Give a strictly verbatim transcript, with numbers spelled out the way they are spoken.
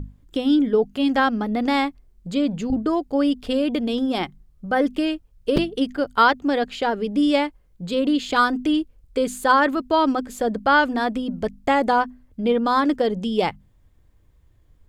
केईं लोकें दा मन्नना ऐ जे जूडो कोई खेढ नेईं ऐ बल्के एह् इक आत्मरक्षा विधि ऐ जेह्ड़ी शांति ते सार्वभौमक सद्भावना दी बत्तै दा निर्माण करदी ऐ।